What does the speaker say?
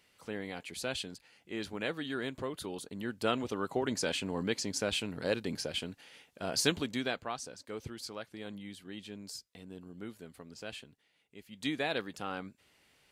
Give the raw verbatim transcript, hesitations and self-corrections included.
clearing out your sessions is whenever you're in Pro Tools and you're done with a recording session or a mixing session or editing session, uh, simply do that process. Go through, select the unused regions, and then remove them from the session. If you do that every time,